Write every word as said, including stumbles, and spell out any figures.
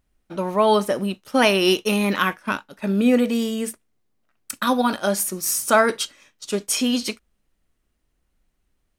the roles that we play in our co- communities. I want us to search strategically